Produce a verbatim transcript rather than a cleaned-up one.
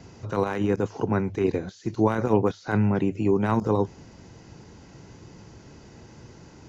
Talaia de Formentera, situada al vessant meridional de l'Altiplà.